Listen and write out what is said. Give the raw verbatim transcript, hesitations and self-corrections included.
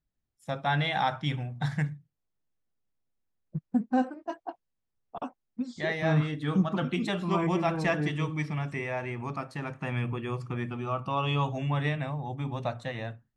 सताने आती हूँ। क्या यार, ये जोक मतलब टीचर्स लोग बहुत अच्छे अच्छे जोक भी सुनाते हैं यार, ये बहुत अच्छे लगता है मेरे को जोक्स कभी कभी। और तो और ये होमवर्क है ना, वो भी बहुत अच्छा है यार।